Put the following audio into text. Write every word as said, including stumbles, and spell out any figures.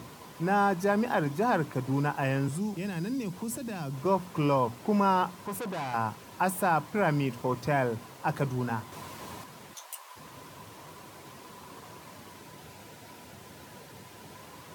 na jami'ar jihar Kaduna a yanzu yana nan ne kusa da Golf Club kuma kusa da Asa Pyramid Hotel a Kaduna.